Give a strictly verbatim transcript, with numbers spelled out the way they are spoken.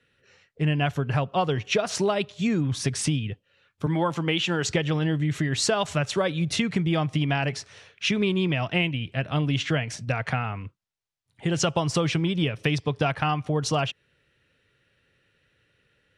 in an effort to help others just like you succeed. For more information or schedule an interview for yourself, that's right, you too can be on Thematics. Shoot me an email, Andy at unleashed strengths dot com. Hit us up on social media, facebook dot com forward slash